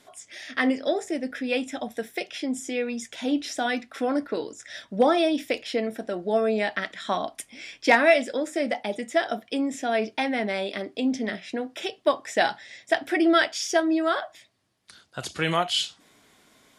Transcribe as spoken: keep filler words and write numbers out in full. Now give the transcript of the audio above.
and is also the creator of the fiction series Cageside Chronicles, Y A fiction for the warrior at heart. Jarrett is also the editor of Inside M M A and International Kickboxer. Does that pretty much sum you up? That's pretty much